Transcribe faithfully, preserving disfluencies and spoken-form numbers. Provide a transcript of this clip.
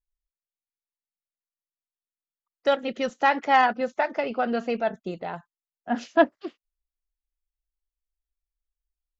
Torni più stanca, più stanca di quando sei partita.